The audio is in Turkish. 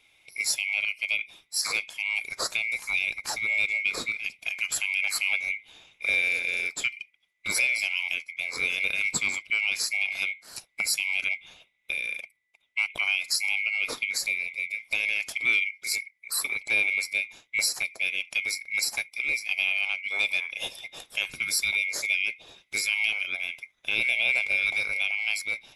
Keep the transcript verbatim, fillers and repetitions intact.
İnsanlara kadar size tanımak istediğinizi iki binlerin başında doksanların sonradan ee, çok güzel zamanlardı bence. Yani hem çocukluğum açısından hem insanların ee, mutlu açısından bana başka gösterdiğinde değerli hatırlıyorum. Bizim sürekli elimizde mıstaklar yaptığımız mıstaklarımız abilerden farklı bir şeyler mesela biz anlayamalardı. Öyle öyle öyle öyle olmaz bu.